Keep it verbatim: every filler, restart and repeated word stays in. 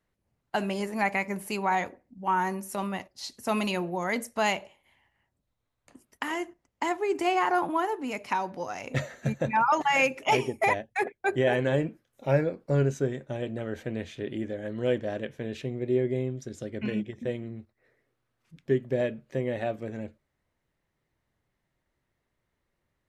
amazing. Like I can see why it won so much, so many awards, but I every day I don't want to be a cowboy. You know, like I get that. Yeah, and I I honestly I had never finished it either. I'm really bad at finishing video games. It's like a big Mhm. thing, big bad thing I have with an